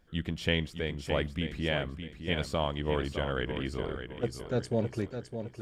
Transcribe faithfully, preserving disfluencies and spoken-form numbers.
you can change things like B P M in a song you've already generated easily. That's, that's one click. That's one click.